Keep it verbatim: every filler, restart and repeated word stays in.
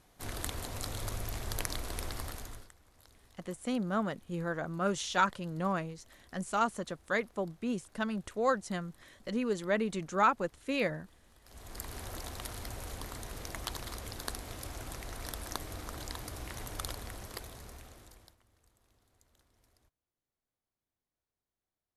At the same moment he heard a most shocking noise, and saw such a frightful beast coming towards him that he was ready to drop with fear.